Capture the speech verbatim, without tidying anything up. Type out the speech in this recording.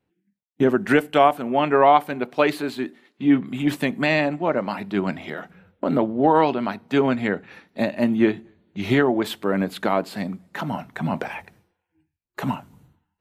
You ever drift off and wander off into places that you, you think, man, what am I doing here? What in the world am I doing here? And, and you, you hear a whisper, and it's God saying, come on, come on back. Come on.